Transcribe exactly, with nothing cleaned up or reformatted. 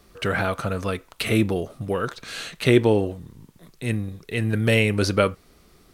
or how kind of like cable worked. Cable in in the main was about